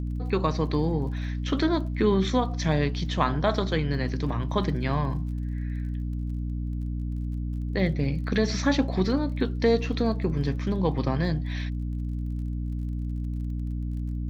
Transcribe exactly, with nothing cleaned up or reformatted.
학교 가서도 초등학교 수학 잘 기초 안 다져져 있는 애들도 많거든요. 네네. 그래서 사실 고등학교 때 초등학교 문제 푸는 것보다는